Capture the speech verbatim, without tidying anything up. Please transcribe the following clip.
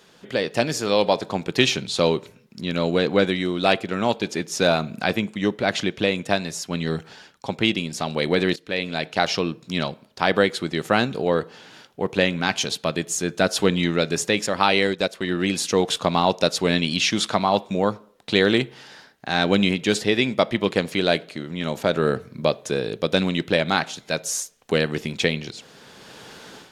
Play tennis is all about the competition. So, you know, wh- whether you like it or not, it's it's. Um, I think you're actually playing tennis when you're competing in some way. Whether it's playing like casual, you know, tie breaks with your friend, or or playing matches. But it's it, that's when you uh, the stakes are higher. That's where your real strokes come out. That's when any issues come out more clearly. Uh, when you're just hitting, but people can feel like, you know, Federer. But uh, but then when you play a match, that's where everything changes.